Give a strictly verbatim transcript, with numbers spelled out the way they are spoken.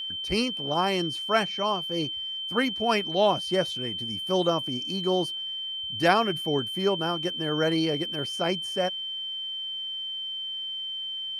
thirteenth. Lions fresh off a three-point loss yesterday to the Philadelphia Eagles down at Ford Field. Now getting their ready, uh, getting their sights set